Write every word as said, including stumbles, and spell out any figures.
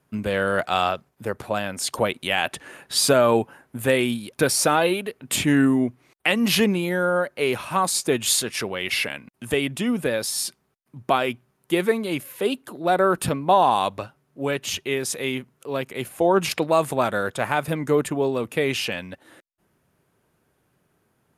their uh, their plans quite yet. So they decide to engineer a hostage situation. They do this by giving a fake letter to Mob, which is a like a forged love letter, to have him go to a location.